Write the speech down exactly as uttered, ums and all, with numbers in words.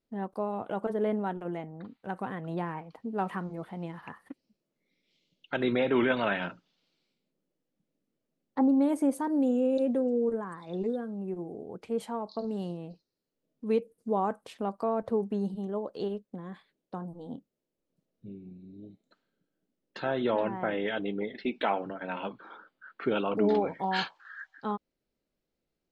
แล้วก็เราก็จะเล่น Valorant แล้วก็อ่านนิยายเราทำอยู่แค่เนี้ยค่ะอนิเมะดูเรื่องอะไรฮะอนิเมะซีซั่นนี้ดูหลายเรื่องอยู่ที่ชอบก็มี With Watch แล้วก็ To Be Hero X นะตอนนี้อืมถ้าย้ใช่อนไปอนิเมะที่เก่าหน่อยนะครับเผื่อเราโอ้ดูไว้อ๋ออ๋อ